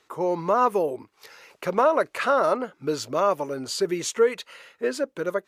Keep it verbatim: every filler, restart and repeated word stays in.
Ko Marvel. Kamala Khan, Miz Marvel in Civvy Street, is a bit of a